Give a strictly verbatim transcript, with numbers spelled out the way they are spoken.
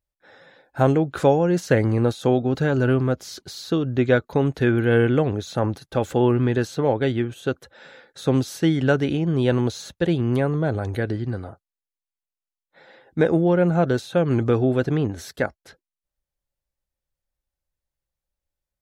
Han låg kvar i sängen och såg hotellrummets suddiga konturer långsamt ta form i det svaga ljuset som silade in genom springan mellan gardinerna. Med åren hade sömnbehovet minskat.